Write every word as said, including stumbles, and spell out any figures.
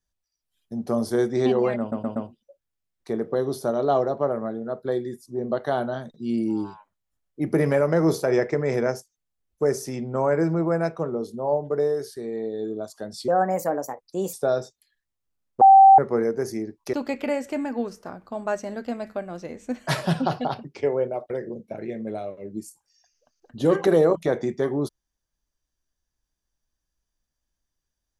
Entonces dije yo, bueno, no, no, ¿qué le puede gustar a Laura para armarle una playlist bien bacana? Y, y primero me gustaría que me dijeras, pues si no eres muy buena con los nombres eh, de las canciones o los artistas, me podrías decir que... ¿Tú qué crees que me gusta con base en lo que me conoces? Qué buena pregunta, bien me la volviste. Yo creo que a ti te gusta